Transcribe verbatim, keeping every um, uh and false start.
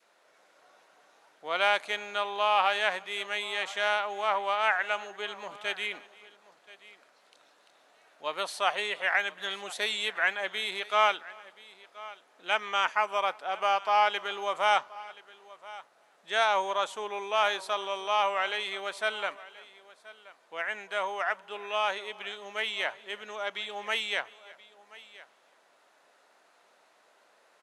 ولكن الله يهدي من يشاء وهو أعلم بالمهتدين. وفي الصحيح عن ابن المسيب عن أبيه قال: لما حضرت أبا طالب الوفاة جاءه رسول الله صلى الله عليه وسلم وعنده عبد الله ابن أمية ابن أبي أمية